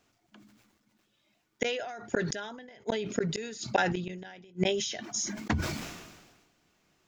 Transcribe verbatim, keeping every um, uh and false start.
They are predominantly produced by the United Nations.